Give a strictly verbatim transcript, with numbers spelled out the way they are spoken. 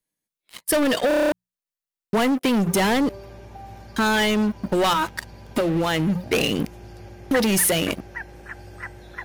So in order one thing done, time block the one thing. What he's saying.